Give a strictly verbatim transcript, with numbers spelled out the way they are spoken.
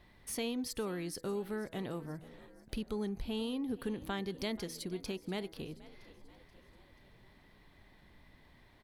Same stories over and over. People in pain who couldn't find a dentist who would take Medicaid.